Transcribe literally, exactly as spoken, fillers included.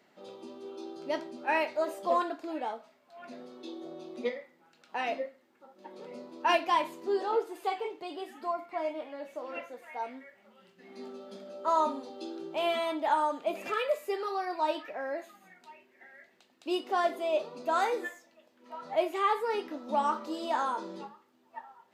Yep. Alright, let's go on to Pluto. Alright. Alright guys, Pluto is the second biggest dwarf planet in our solar system. Um, and um, it's kind of similar like Earth. Because it does, it has like rocky, um,